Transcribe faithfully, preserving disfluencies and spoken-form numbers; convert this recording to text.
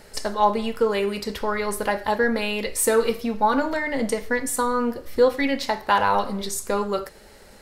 of all the ukulele tutorials that I've ever made. So if you want to learn a different song, feel free to check that out and just go look.